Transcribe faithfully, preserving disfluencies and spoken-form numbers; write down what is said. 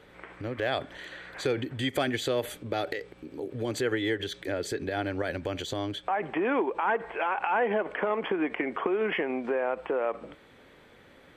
No doubt. So do you find yourself about once every year just uh, sitting down and writing a bunch of songs? I do. I, I have come to the conclusion that uh,